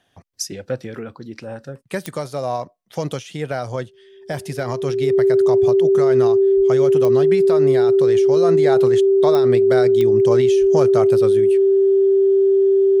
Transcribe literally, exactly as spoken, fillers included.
Szia Peti, örülök, hogy itt lehetek. Kezdjük azzal a fontos hírrel, hogy ef tizenhatos gépeket kaphat Ukrajna, ha jól tudom, Nagy-Britanniától és Hollandiától, és talán még Belgiumtól is. Hol tart ez az ügy?